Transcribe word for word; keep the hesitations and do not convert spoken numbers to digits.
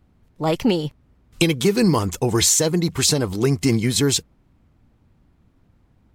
Like me. In a given month, over seventy percent of LinkedIn users